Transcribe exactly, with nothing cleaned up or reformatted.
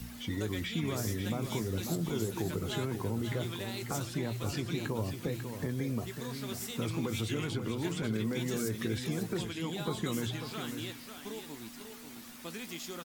sigue Luisiva en el marco de la Cumbre de Cooperación Económica Asia-Pacífico APEC en Lima. Las conversaciones se producen en medio de crecientes preocupaciones